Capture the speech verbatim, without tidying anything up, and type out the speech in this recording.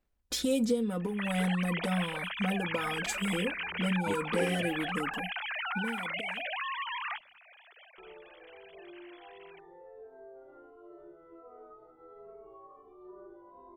Tieje mabongwan madon malabao chwe memi odere widobo. Me ada.